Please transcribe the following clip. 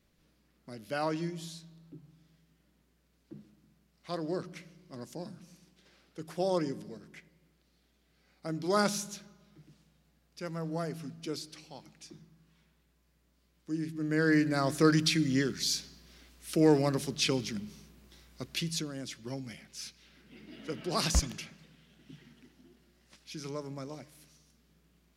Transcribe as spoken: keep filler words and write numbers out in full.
my values, how to work on a farm, the quality of work. I'm blessed to have my wife who just talked. We've been married now thirty-two years, four wonderful children, a Pizza Ranch romance that blossomed. She's the love of my life.